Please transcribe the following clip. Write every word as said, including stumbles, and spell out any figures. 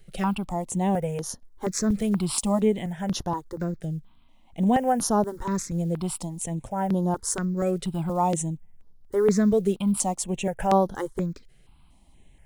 counterparts nowadays had something distorted and hunchbacked about them, and when one saw them passing in the distance and climbing up some road to the horizon, they resembled the insects which are called, I think,